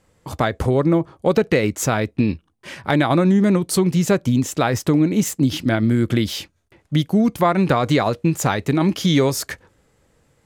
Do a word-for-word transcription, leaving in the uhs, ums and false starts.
auch bei Porno- oder Dateseiten. Eine anonyme Nutzung dieser Dienstleistungen ist nicht mehr möglich. Wie gut waren da die alten Zeiten am Kiosk?